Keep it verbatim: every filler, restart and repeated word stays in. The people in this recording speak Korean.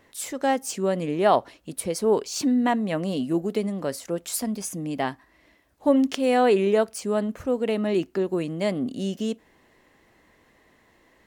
추가 지원 인력 이 최소 십만 명이 요구되는 것으로 추산됐습니다. 홈케어 인력 지원 프로그램을 이끌고 있는 이기